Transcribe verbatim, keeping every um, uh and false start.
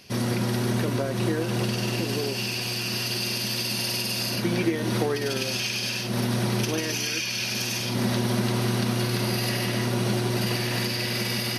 Come back here, a little bead in for your lanyard.